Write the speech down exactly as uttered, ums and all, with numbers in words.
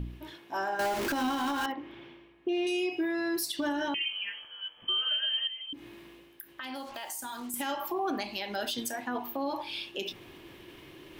of God. Hebrews twelve. I hope that song is helpful and the hand motions are helpful. If